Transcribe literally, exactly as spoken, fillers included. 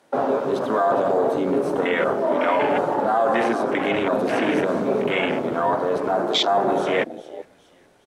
Just throughout the whole team, it's there, you know. Now this is the beginning of the season, of the game, you know. There's not the sharpness yet.